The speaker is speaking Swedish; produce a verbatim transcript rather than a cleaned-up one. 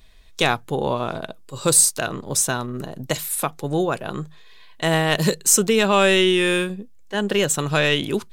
på, på hösten och sen deffa på våren. Eh, så det har jag ju, den resan har jag gjort.